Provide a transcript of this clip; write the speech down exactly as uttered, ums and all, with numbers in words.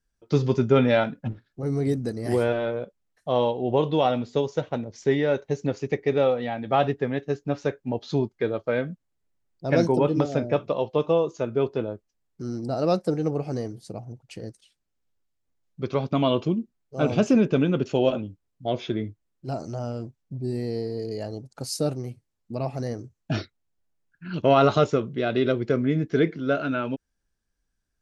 تظبط الدنيا يعني. مهمة جدا يعني. و اه وبرضو على مستوى الصحة النفسية، تحس نفسيتك كده يعني بعد التمرين تحس نفسك مبسوط كده، فاهم؟ انا بعد كان جواك التمرين. مثلا كبتة أو طاقة سلبية وطلعت. مم، لا انا بعد التمرين بروح انام بصراحة، ما كنتش قادر. بتروح تنام على طول؟ أنا اه بحس مش. إن التمرين بتفوقني، معرفش ليه. لا انا ب... يعني بتكسرني، بروح انام. هو على حسب يعني، لو تمرين رجل لا أنا